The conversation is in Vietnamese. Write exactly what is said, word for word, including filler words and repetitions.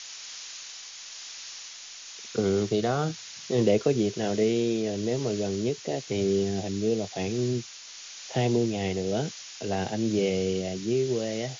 Ừm, thì đó, ừm, để có dịp nào đi, ờ, nếu mà gần nhất á thì, ờ, hình như là khoảng hai mươi ngày nữa là anh về, à, dưới quê á.